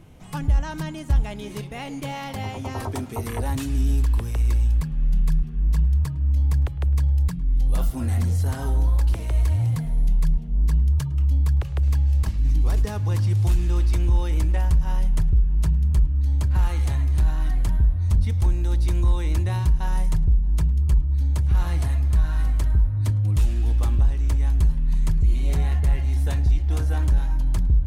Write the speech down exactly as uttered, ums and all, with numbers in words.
Ondalamani zanga nizipendele ya pemperera nikwe wafuna nisauke wadabwa chipundo chingoenda hai hai hai hai chipundo chingoenda hai hai hai mulungu pambali yanga iye adalisa ntchito zanga